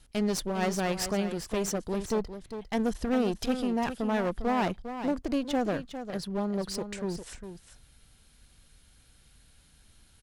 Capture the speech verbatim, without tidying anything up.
In this wise I exclaimed with face uplifted, and the three, taking that for my reply, looked at each other as one looks at truth.